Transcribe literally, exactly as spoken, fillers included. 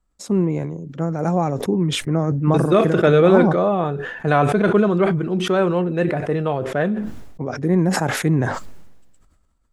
اصلا يعني بنقعد على القهوه على طول، مش بنقعد مره بالظبط، كده. خلي بالك، اه. اه احنا على فكره كل ما نروح بنقوم شويه ونرجع تاني نقعد، فاهم. وبعدين الناس عارفيننا.